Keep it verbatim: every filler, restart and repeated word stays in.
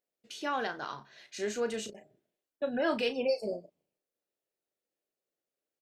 漂亮的啊，只是说就是就没有给你那种